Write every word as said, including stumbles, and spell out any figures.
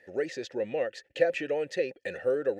Racist remarks captured on tape and heard around